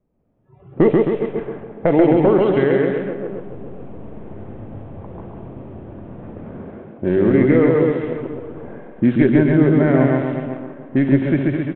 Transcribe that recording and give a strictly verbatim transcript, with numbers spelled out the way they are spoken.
Hello, first stage. There we go. He's getting into it now. You can see.